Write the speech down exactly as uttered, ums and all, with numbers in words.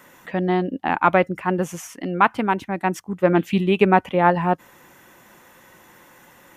können, äh, arbeiten kann. Das ist in Mathe manchmal ganz gut, wenn man viel Legematerial hat.